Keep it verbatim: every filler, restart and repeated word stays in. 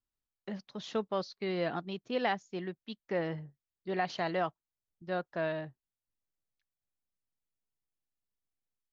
euh, trop chaud parce que euh, en été, là, c'est le pic euh, de la chaleur. Donc, euh,